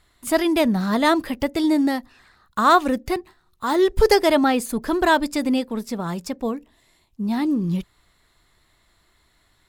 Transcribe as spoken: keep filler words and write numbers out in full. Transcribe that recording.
ക്യാൻസറിന്റെ നാലാം ഘട്ടത്തിൽ നിന്ന് ആ വൃദ്ധൻ അത്ഭുതകരമായി സുഖം പ്രാപിച്ചതിനെക്കുറിച്ച് വായിച്ചപ്പോൾ ഞാൻ ഞെട്ടി.